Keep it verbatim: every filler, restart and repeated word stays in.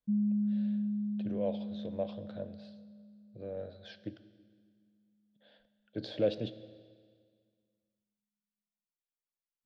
die du auch so machen kannst. Also, es spielt jetzt vielleicht nicht